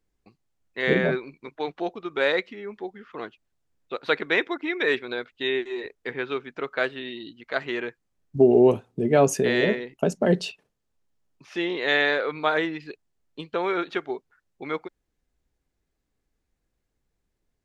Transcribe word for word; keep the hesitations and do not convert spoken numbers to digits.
É, um, um pouco do back e um pouco de front. Só, só que bem pouquinho mesmo, né? Porque eu resolvi trocar de, de carreira. Boa, legal, você é, É, faz parte. sim, é, mas então eu, tipo, o meu